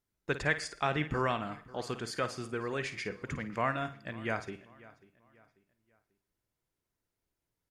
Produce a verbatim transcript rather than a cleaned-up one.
The text Adi Purana also discusses the relationship between Varna and Yati.